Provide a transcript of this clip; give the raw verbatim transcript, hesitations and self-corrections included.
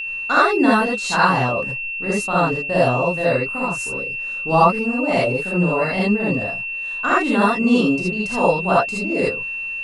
"I'm not a child," responded Belle very crossly, walking away from Nora and Brenda. "I do not need to be told what to do."